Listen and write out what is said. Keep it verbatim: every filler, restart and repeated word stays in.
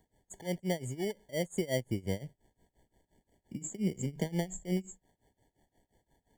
Spectrualize S C F Z. Isso mesmo, então nós temos